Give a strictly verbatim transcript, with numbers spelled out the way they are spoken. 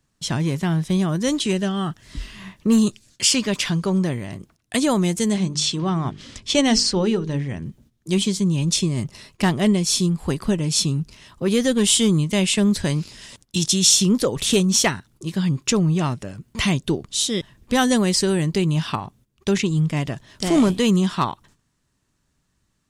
小姐这样分享，我真觉得啊，你是一个成功的人，而且我们也真的很期望哦，现在所有的人，尤其是年轻人，感恩的心、回馈的心，我觉得这个是你在生存以及行走天下一个很重要的态度。是，不要认为所有人对你好都是应该的，父母对你好